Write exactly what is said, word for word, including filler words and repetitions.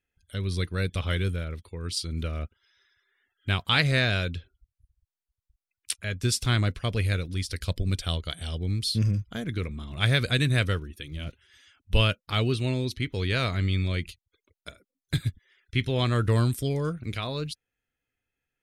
I was like right at the height of that, of course. And uh, now I had, at this time, I probably had at least a couple Metallica albums. Mm-hmm. I had a good amount. I have, I didn't have everything yet, but I was one of those people. Yeah. I mean, like people on our dorm floor in college,